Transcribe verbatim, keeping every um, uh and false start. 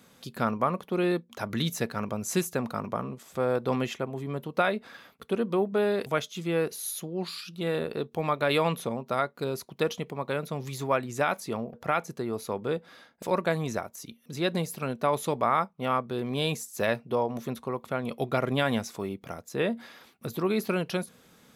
Kanban, który, tablicę Kanban, system Kanban w domyśle mówimy tutaj, który byłby właściwie słusznie pomagającą, tak, skutecznie pomagającą wizualizacją pracy tej osoby w organizacji. Z jednej strony ta osoba miałaby miejsce do, mówiąc kolokwialnie, ogarniania swojej pracy, z drugiej strony często